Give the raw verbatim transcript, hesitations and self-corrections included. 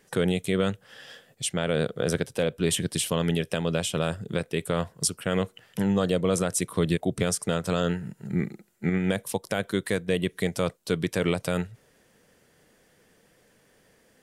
környékében, és már ezeket a településeket is valamennyire támadás alá vették az ukránok. Nagyjából az látszik, hogy Kupjanszknál talán megfogták őket, de egyébként a többi területen